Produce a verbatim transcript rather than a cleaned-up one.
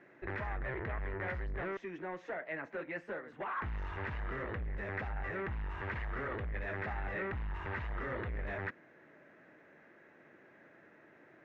The bar, baby, don't be nervous. No shoes, no shirt, and I still get service. Watch. Girl, look at that body. Girl, look at that body. Girl, look at that.